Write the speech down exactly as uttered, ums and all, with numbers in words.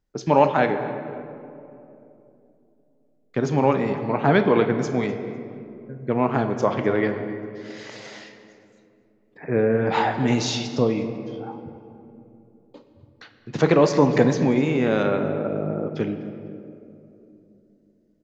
اسمه مروان حاجه. كان اسمه مروان ايه، مروان حامد ولا كان اسمه ايه؟ كان مروان حامد صح كده جامد. آه ماشي طيب. انت فاكر اصلا كان اسمه ايه آه في ال...